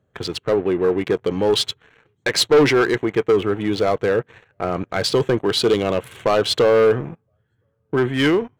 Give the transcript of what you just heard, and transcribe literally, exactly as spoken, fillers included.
because it's probably where we get the most exposure if we get those reviews out there. Um, I still think we're sitting on a five-star review.